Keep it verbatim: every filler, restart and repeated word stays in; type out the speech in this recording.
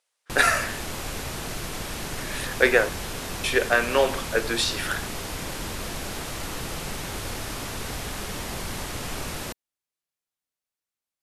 Regarde, tu as un nombre à deux chiffres.